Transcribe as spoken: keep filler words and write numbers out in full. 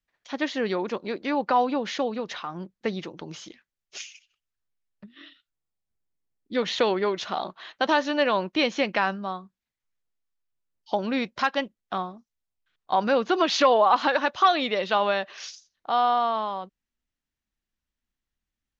它就是有一种又又高又瘦又长的一种东西，又瘦又长。那它是那种电线杆吗？红绿，它跟啊哦没有这么瘦啊，还还胖一点稍微。哦